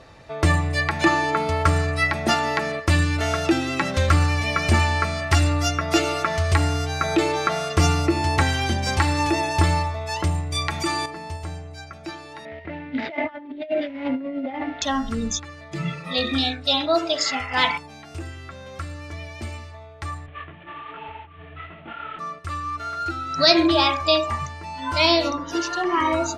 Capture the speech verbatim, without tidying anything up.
Champions. Les tengo que sacar. Buen día, te traigo sus tomates.